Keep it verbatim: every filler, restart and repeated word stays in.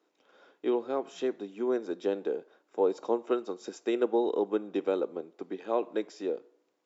It will help shape the U N's agenda for its Conference on Sustainable Urban Development to be held next year.